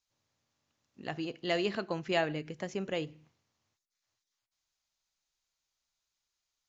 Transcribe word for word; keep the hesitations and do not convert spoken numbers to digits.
La, vie- la vieja confiable, que está siempre ahí.